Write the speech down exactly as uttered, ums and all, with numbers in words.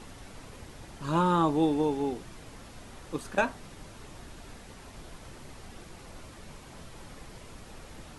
हाँ, वो वो वो उसका